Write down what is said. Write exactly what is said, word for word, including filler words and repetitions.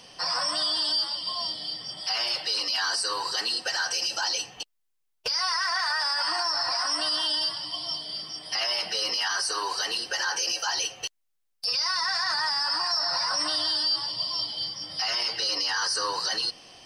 बेनियाज़ो गनी बना देने वाले, बेनियाज़ो गनी बना देने वाले, बेनियाज़ो गनी